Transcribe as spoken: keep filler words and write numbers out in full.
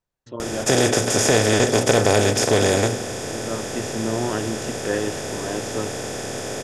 Você ali, você vê o trabalho de escolhendo. Exato, porque senão a gente se perde, começa.